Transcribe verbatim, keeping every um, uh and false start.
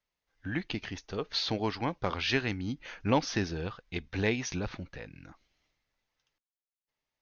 Luc et Christophe sont rejoints par Jérémy Lancezer et Blaise Lafontaine.